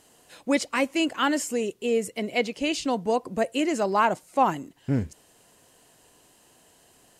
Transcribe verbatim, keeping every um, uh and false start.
which I think honestly is an educational book, but it is a lot of fun. Hmm.